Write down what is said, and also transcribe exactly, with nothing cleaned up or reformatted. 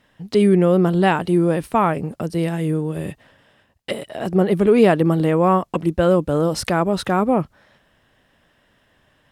Det er jo noget, man lærer. Det er jo erfaring, og det er jo, øh, at man evaluerer det, man laver, og bliver bedre og bedre, og skarpere og skarpere.